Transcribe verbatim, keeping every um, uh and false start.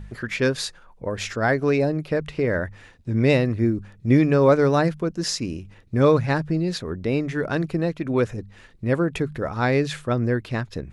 handkerchiefs or straggly unkempt hair, the men who knew no other life but the sea, no happiness or danger unconnected with it, never took their eyes from their captain.